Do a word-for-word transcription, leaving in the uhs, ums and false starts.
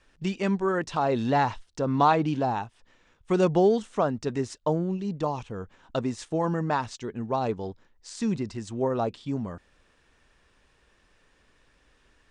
The Emperor Tai laughed a mighty laugh, for the bold front of this only daughter of his former master and rival suited his warlike humor.